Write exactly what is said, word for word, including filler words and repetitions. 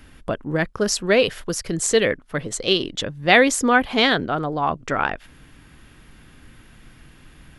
But reckless Rafe was considered, for his age, a very smart hand on a log drive.